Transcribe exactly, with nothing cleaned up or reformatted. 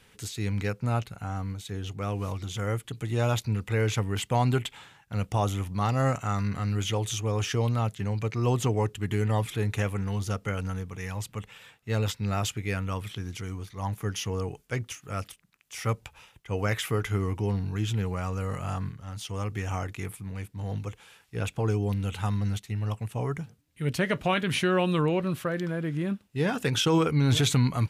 to see him getting that. Um, so it's well, well deserved. But yeah, listen, the players have responded in a positive manner, um, and results as well have shown that, you know. But loads of work to be doing, obviously, and Kevin knows that better than anybody else. But yeah, listen, last weekend, obviously, they drew with Longford, so they're a big uh, trip to Wexford, who are going reasonably well there, um, and so that'll be a hard game for them away from home. But yeah, it's probably one that him and his team are looking forward to. You would take a point, I'm sure, on the road on Friday night again? Yeah, I think so. I mean, it's just um,